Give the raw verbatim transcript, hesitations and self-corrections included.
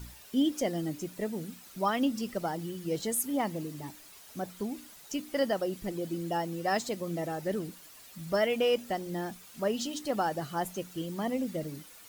ಈ ಚಲನಚಿತ್ರವು ವಾಣಿಜ್ಯಿಕವಾಗಿ ಯಶಸ್ವಿಯಾಗಲಿಲ್ಲ ಮತ್ತು ಚಿತ್ರದ ವೈಫಲ್ಯದಿಂದ ನಿರಾಶೆಗೊಂಡರಾದರೂ ಬರ್ಡೆ ತನ್ನ ವೈಶಿಷ್ಟ್ಯವಾದ ಹಾಸ್ಯಕ್ಕೆ ಮರಳಿದರು.